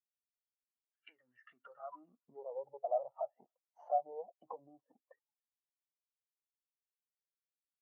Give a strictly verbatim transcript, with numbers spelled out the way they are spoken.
Era un escritor hábil y orador de palabra fácil, sabia y convincente.